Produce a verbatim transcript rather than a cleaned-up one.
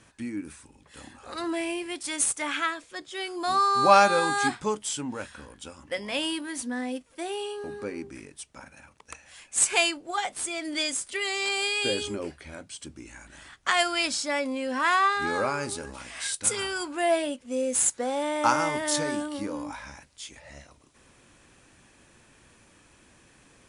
beautiful, Donna. Oh, maybe just a half a drink more. Why don't you put some records on? The neighbors might think. Oh, baby, it's bad out there. Say, what's in this drink? There's no cabs to be had. I wish I knew how. Your eyes are like stars. To break this spell. I'll take your hat, you hell.